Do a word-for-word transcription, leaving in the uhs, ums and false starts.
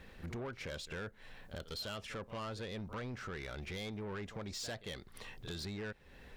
Dorchester at the South Shore Plaza in Braintree on January twenty-second. Desir